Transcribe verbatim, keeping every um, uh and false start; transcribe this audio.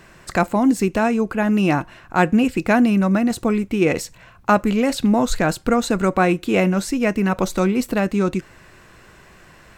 σκαφών ζητά η Ουκρανία. Αρνήθηκαν οι Ηνωμένες Πολιτείες. Απειλές Μόσχας προς Ευρωπαϊκή Ένωση για την αποστολή στρατιωτικών